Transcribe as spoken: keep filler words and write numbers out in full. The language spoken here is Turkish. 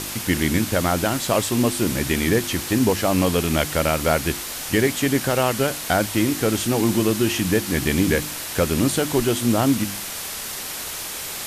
birliğinin temelden sarsılması nedeniyle çiftin boşanmalarına karar verdi. Gerekçeli kararda erkeğin karısına uyguladığı şiddet nedeniyle kadınınsa kocasından